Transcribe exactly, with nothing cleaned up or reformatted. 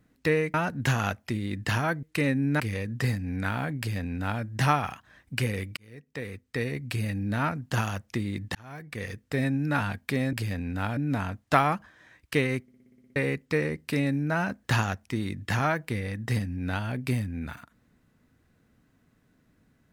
Teka dhati dha gena gedena gena dha gege tete gena dhati dha getena gena nata ke tete gena dhati dha gedena gena.